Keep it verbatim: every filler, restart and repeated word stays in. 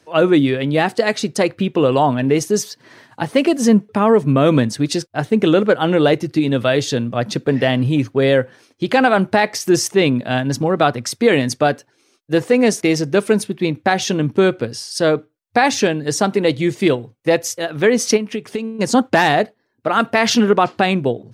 over you, and you have to actually take people along. And there's this, I think it's in Power of Moments, which is, I think, a little bit unrelated to innovation by Chip and Dan Heath, where he kind of unpacks this thing, uh, and it's more about experience. But the thing is, there's a difference between passion and purpose. So passion is something that you feel. That's a very centric thing. It's not bad, but I'm passionate about paintball.